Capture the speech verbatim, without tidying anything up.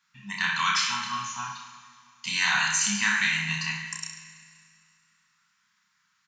mit der Deutschlandrundfahrt, die er als Sieger beendete.